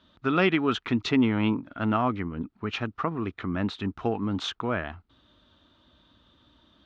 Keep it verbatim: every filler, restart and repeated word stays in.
The lady was continuing an argument which had probably commenced in Portman Square.